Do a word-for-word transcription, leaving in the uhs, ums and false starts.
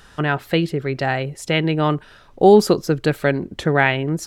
on our feet every day, standing on all sorts of different terrains,